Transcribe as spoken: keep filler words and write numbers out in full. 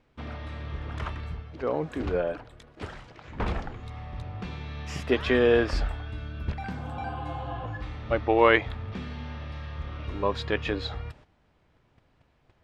Don't do that. Stitches. My boy. I love Stitches.